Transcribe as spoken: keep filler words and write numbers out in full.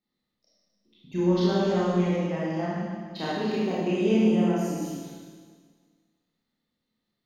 Jugoslaviar-Hondiaren garaian txapelketa gehien irabazi zituen.